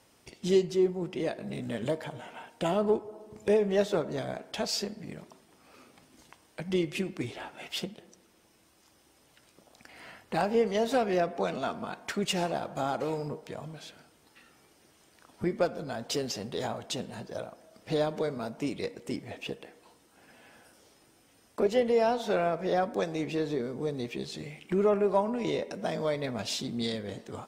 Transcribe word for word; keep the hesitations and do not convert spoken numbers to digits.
yin ji mu tia ni ne lekhalala. Dago be miyaso bya tasim biro. Adi pyu pira be phit. Da phi miyaso bya pwint la ma thu cha da ba dong lo pyaw ma so. Vipassana chin sin taya ko chin na ja ro. Phaya pwint ma ti de ati be phit de. Ko chin taya so ra phaya pwint ti phit si pwint ti phit si. Lu ro lu kaung lo ye a tai wai ne ma shi mye be tu ha.